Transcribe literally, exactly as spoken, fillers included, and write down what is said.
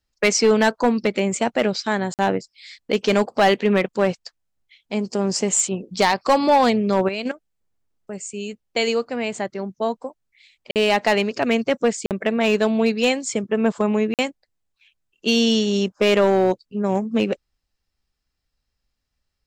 ha sido una competencia pero sana, ¿sabes? De quién ocupar el primer puesto. Entonces sí, ya como en noveno, pues sí, te digo que me desaté un poco. Eh, académicamente, pues siempre me ha ido muy bien, siempre me fue muy bien, y pero no, me iba-